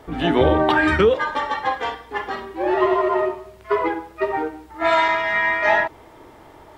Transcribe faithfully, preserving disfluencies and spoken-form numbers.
Vivant.